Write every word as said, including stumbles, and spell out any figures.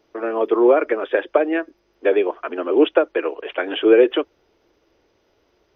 en otro lugar que no sea España. Ya digo, a mí no me gusta, pero están en su derecho.